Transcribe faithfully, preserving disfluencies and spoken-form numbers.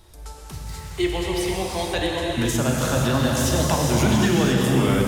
Et bonjour Simon, comment allez-vous? Mais ça va très bien, merci. On parle de jeux vidéo avec vous. Euh...